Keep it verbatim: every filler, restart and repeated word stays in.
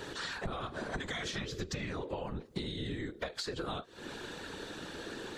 uh, negotiated the deal on E U exit. Uh,